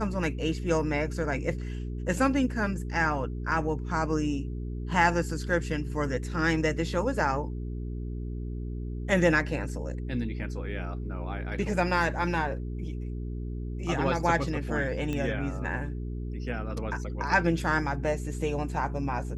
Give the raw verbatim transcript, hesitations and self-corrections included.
comes on like H B O Max, or like if if something comes out, I will probably have a subscription for the time that the show is out, and then I cancel it. And then you cancel it, yeah. No, I, I because I'm not I'm not yeah I'm not watching it for any other yeah. reason. I, yeah, otherwise it's like I, I've been trying my best to stay on top of my